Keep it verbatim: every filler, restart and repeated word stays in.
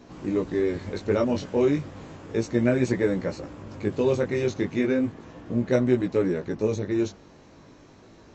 Y lo que esperamos hoy es que nadie se quede en casa, que todos aquellos que quieren un cambio en Vitoria, que todos aquellos